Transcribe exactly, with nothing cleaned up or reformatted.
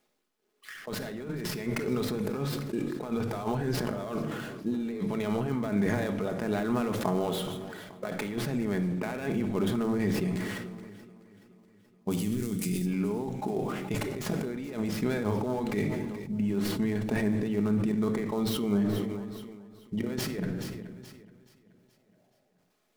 O sea, ellos decían que nosotros eh, cuando estábamos encerrados le poníamos en bandeja de plata el alma a los famosos para que ellos se alimentaran y por eso no me decían, oye, pero qué loco. Es que esa teoría a mí sí me dejó como que, Dios mío, esta gente yo no entiendo qué consume. Yo decía,